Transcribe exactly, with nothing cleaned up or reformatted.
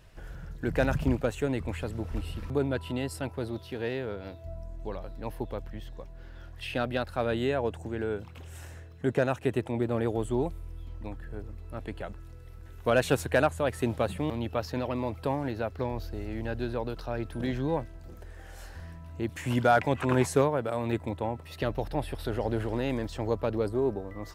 Le canard qui nous passionne et qu'on chasse beaucoup ici. Bonne matinée, cinq oiseaux tirés, euh, voilà, il n'en faut pas plus, quoi. Le chien a bien travaillé, a retrouvé le, le canard qui était tombé dans les roseaux, donc euh, impeccable. Voilà, la chasse au canard, c'est vrai que c'est une passion. On y passe énormément de temps, les appelants, c'est une à deux heures de travail tous les jours. Et puis bah, quand on les sort, eh ben, on est content. Puis ce qui est important sur ce genre de journée, même si on ne voit pas d'oiseaux, bon, on